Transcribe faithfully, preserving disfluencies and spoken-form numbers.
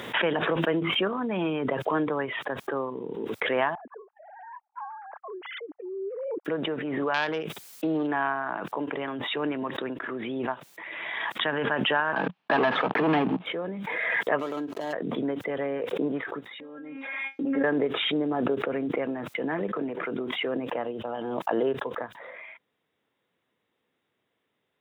È la propensione da quando è stato creato l'audiovisuale in una comprensione molto inclusiva. C'aveva già dalla sua prima edizione la volontà di mettere in discussione il grande cinema d'autore internazionale con le produzioni che arrivavano all'epoca.